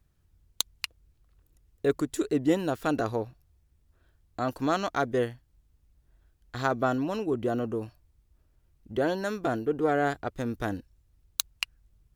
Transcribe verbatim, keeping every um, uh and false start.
Akutu ebien na fa da hɔ. Ankoma no aber. Ahabammono wɔ dua no do. Dua no ne mban dodow ara apempan.